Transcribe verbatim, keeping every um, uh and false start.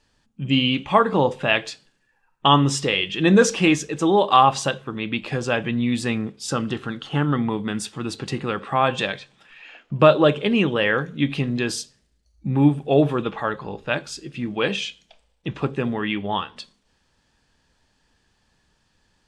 the particle effect on the stage. And in this case, it's a little offset for me because I've been using some different camera movements for this particular project. But like any layer, you can just move over the particle effects if you wish and put them where you want.